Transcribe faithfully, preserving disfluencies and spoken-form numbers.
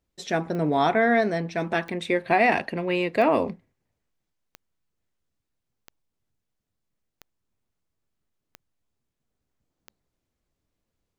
Just jump in the water and then jump back into your kayak and away you go.